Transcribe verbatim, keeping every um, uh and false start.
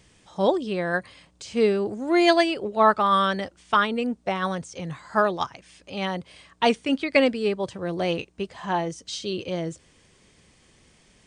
whole year to really work on finding balance in her life. And I think you're going to be able to relate because she is